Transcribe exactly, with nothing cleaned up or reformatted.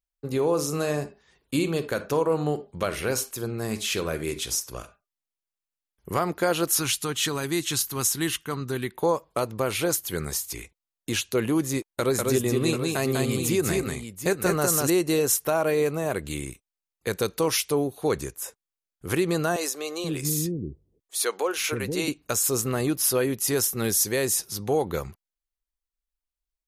грандиозное, имя которому божественное человечество. Вам кажется, что человечество слишком далеко от божественности, и что люди разделены, разделены а не едины. едины. Это, Это наследие нас... старой энергии. Это то, что уходит. Времена изменились. Все больше людей осознают свою тесную связь с Богом.